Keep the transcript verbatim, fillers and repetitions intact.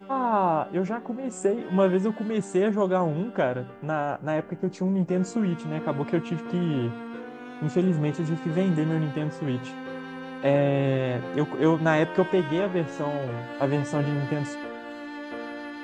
Ah, eu já comecei. Uma vez eu comecei a jogar um, cara, na, na época que eu tinha um Nintendo Switch, né? Acabou que eu tive que. Infelizmente, eu tive que vender meu Nintendo Switch. É, eu, eu, na época eu peguei a versão, a versão de Nintendo